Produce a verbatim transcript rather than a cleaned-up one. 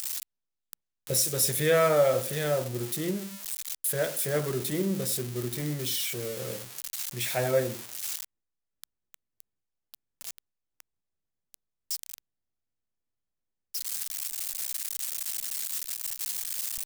بس بس فيها فيها بروتين. فيها, فيها بروتين، بس البروتين مش مش حيواني.